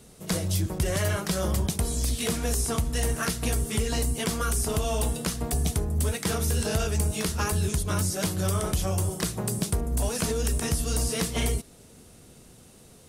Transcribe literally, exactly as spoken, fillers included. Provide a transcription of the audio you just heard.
Let you down, no. Give me something, I can feel it in my soul. When it comes to loving you, I lose my self-control. Always knew that this was it.